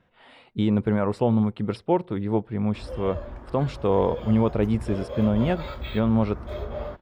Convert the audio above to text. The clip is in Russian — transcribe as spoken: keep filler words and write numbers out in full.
И, например, условному киберспорту его преимущество в том, что у него традиции за спиной нет, и он может